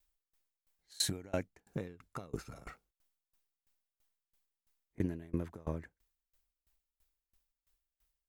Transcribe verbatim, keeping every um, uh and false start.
Surat al-Kawthar. In the name of God,